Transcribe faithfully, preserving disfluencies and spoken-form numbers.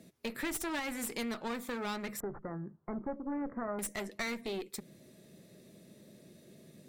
It crystallizes in the orthorhombic system and typically occurs as earthy to